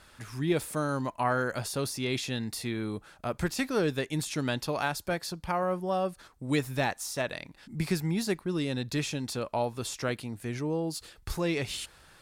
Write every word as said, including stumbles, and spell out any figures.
reaffirm our association to uh, particularly the instrumental aspects of Power of Love with that setting. Because music really, in addition to all the striking visuals, play a